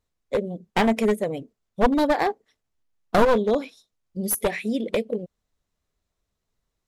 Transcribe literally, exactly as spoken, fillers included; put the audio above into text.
إن انا كده تمام. هما بقى اه والله مستحيل اكل